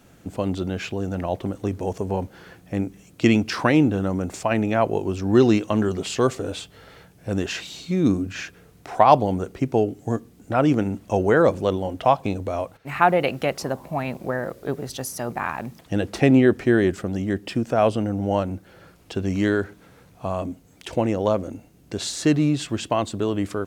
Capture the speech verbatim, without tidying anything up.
funds initially, and then ultimately both of them, and getting trained in them and finding out what was really under the surface and this huge problem that people weren't not even aware of, let alone talking about. How did it get to the point where it was just so bad? In a ten-year period from the year two thousand one to the year um, twenty eleven, the city's responsibility for